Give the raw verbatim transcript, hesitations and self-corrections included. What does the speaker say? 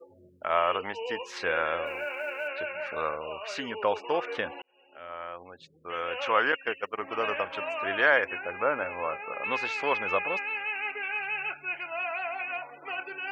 разместить в синей толстовке, значит, человека, который куда-то там что-то стреляет и так далее. Вот. Ну, значит, сложный запрос.